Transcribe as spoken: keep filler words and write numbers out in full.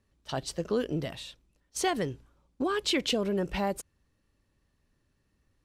Touch the gluten dish. Seven, watch your children and pets